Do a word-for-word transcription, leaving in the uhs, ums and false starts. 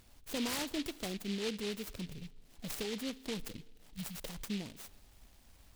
For miles went to France in Lord George's company, a soldier of fortune, as his captain was.